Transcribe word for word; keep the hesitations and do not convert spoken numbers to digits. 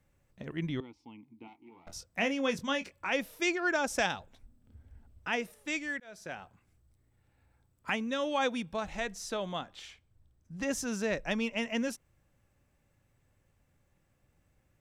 at indie wrestling dot U S. Anyways, Mike, I figured us out. I figured us out. I know why we butt heads so much. This is it. I mean, and, and this...